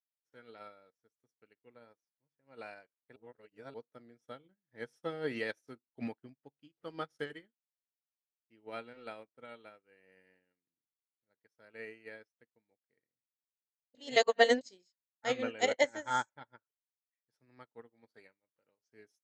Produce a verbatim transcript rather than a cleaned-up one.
En las estas películas, ¿cómo se llama? La que el Bot también sale. Esa y es como que un poquito más seria. Igual en la otra, la de la que sale ella, este como que. Sí, la Copalensis. Hay un, Ándale, e- la que- ese es, ajá, ajá. Eso no me acuerdo cómo se llama, pero sí es